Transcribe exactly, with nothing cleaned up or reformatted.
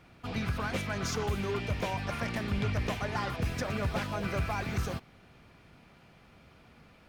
The Frenchman show note for a second note for a life. Turn your back on the values of